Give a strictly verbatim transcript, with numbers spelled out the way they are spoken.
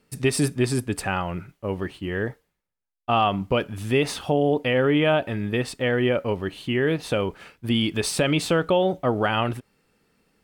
this is this is the town over here. Um, but this whole area and this area over here, so the the semicircle around